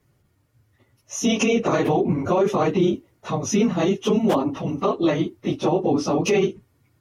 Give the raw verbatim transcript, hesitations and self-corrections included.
司機大佬唔該快啲，頭先喺中環同德里跌左部手機